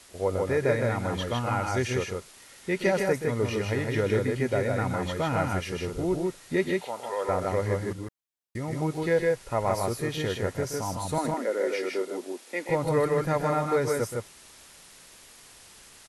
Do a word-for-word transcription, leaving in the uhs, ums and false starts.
فوق‌العاده در این نمایشگاه عرضه شد. یکی از تکنولوژی‌های جالبی که در این نمایشگاه عرضه شده بود، یک کنترل از راه بلوتوث بود که توسط شرکت سامسونگ ارائه شده بود. این کنترل می‌تواند با استفاده